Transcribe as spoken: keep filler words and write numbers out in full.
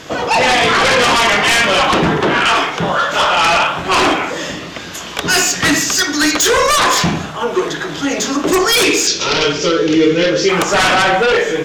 Hey, you know like a gambler. This is simply too much. I'm going to complain to the police. I'm certain you have never seen a side like this.